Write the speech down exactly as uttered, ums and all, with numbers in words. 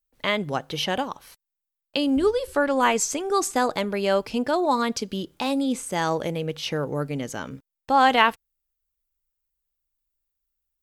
and what to shut off. A newly fertilized single-cell embryo can go on to be any cell in a mature organism, but after